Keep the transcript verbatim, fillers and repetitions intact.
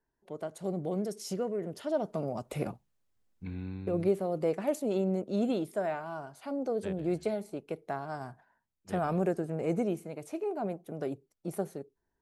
보다 저는 먼저 직업을 좀 찾아봤던 것 같아요. 음, 여기서 내가 할 수 있는 일이 있어야 삶도 좀 네네. 유지할 수 있겠다. 저는 네네. 아무래도 좀 애들이 있으니까 책임감이 좀 더 있었을